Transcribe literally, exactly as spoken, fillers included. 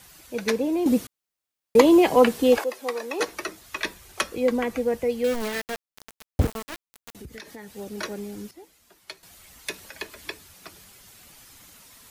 धेरै नै धेरै नै अड्किएको छ भने यो माथिबाट यो भित्र साफ गर्नुपर्ने हुन्छ।